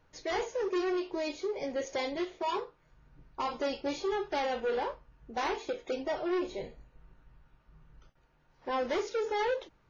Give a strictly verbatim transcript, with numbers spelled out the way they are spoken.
Express the given equation in the standard form of the equation of parabola by shifting the origin. Now this result